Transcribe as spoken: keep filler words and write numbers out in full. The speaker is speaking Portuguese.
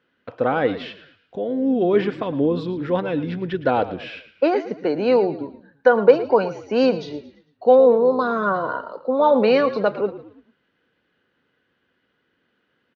atrás com o hoje famoso jornalismo de dados. Esse período também coincide com, uma, com um aumento da produção